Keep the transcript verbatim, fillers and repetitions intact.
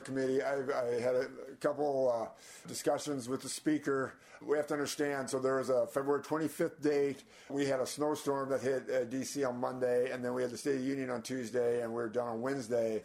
committee. I, I had a couple uh, discussions with the speaker. We have to understand, so there was a February twenty-fifth date. We had a snowstorm that hit uh, D C on Monday, and then we had the State of the Union on Tuesday, and we were done on Wednesday.